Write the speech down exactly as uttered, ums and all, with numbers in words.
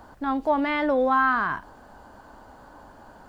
น้องกลัวแม่รู้ว่า